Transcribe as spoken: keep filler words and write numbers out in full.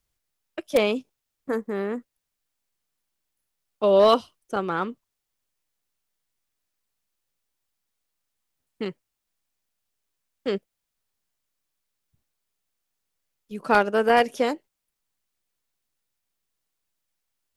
Okey. Hı hı. Oh, tamam. Hı, hı. Yukarıda derken.